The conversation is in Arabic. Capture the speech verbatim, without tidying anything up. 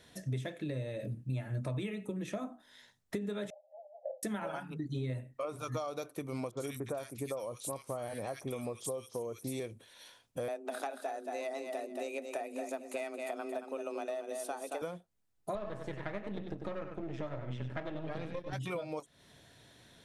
بشكل يعني طبيعي كل شهر، تبدا بقى تقسمها على عدد يعني الايام. قصدك اقعد اكتب المصاريف بتاعتي كده واصنافها، يعني اكل، مواصلات، فواتير. آه، دخلت قد ايه، انت قد ايه، جبت اجهزه بكام، الكلام ده كله، ملابس، صح كده؟ اه بس الحاجات اللي بتتكرر كل شهر، مش الحاجه اللي ممكن يعني تاخد الاكل شهر. والمواصلات